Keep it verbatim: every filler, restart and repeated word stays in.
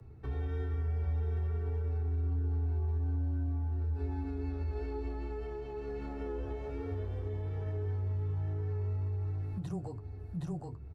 Drugog, drugog.